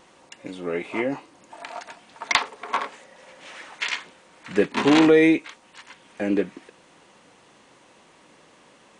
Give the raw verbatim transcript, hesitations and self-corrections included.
is right here. The pulley and the